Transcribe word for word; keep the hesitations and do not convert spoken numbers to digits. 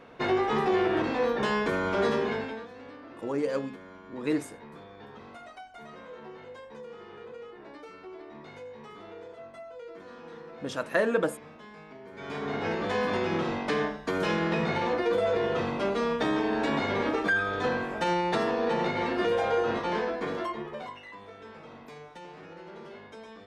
قوية قوي وغلسة. مش هتحل بس